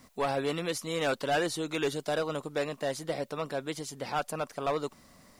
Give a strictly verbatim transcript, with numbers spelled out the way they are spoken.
وهابينimo isniin oo talaado soo galayso taariikhuna ku beegan tahay saddex iyo tobanka bisha saddexaad sanadka labada